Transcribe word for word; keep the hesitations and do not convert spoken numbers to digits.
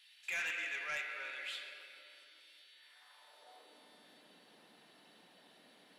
Gotta be the Wright brothers.